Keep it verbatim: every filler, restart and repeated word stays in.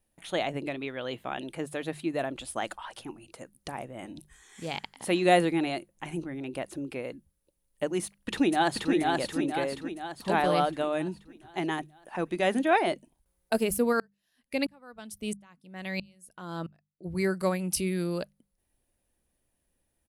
actually, I think, going to be really fun because there's a few that I'm just like, oh, I can't wait to dive in. Yeah. So you guys are going to, I think we're going to get some good, at least between us, between us, between us, between us, dialogue going. And I hope you guys enjoy it. Okay, so we're going to cover a bunch of these documentaries. Um, we're going to